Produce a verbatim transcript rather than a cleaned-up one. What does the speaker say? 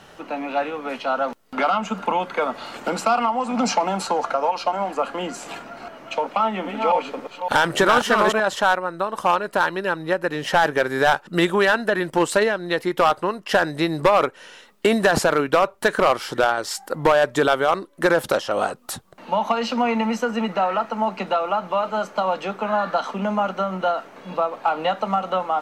بودم غریب و بیچاره گرم شد پروت کردم امسر نماز بودم شانم سوخت کرد حالا شانم زخمی است چهار پنج جا شد. همچنان شماری از شهروندان خواهان تأمین امنیت در این شهر گردیده میگویند در این پوسته امنیتی تا اکنون چندین بار این دست رویداد تکرار شده است، باید جلوی آن گرفته شود. ما خواهش ما اینه میسازیم دولت ما که دولت باید از توجه کنه در خون مردم، در امنیت مردم.